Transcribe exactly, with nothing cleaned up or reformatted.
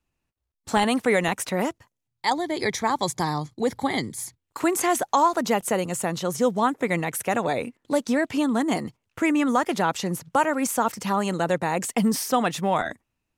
Planning for your next trip? Elevate your travel style with Quince. Quince has all the jet-setting essentials you'll want for your next getaway, like European linen, premium luggage options, buttery soft Italian leather bags, and so much more.